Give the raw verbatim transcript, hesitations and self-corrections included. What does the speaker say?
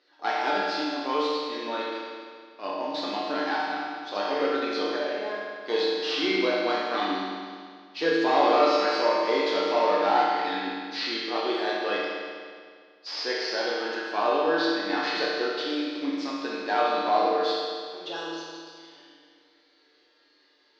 I haven't seen her post in like uh, almost a month and a half now, so I hope everything's okay. Yeah. Because she went, went from, she had followed us and I saw her page, so I followed her back, and she probably had like six, seven hundred followers, and now she's at thirteen point something thousand followers. I'm jealous.